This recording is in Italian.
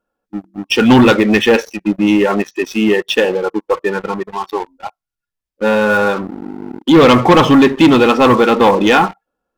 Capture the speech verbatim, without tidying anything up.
non c'è nulla che necessiti di anestesia eccetera, tutto avviene tramite una sonda. Eh, io ero ancora sul lettino della sala operatoria,